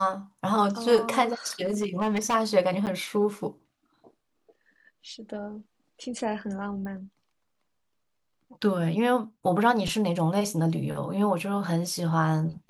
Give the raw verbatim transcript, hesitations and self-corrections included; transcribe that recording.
然后就看哦，着雪景，外面下雪，感觉很舒服。是的，听起来很浪漫。对，因为我不知道你是哪种类型的旅游，因为我就是很喜欢。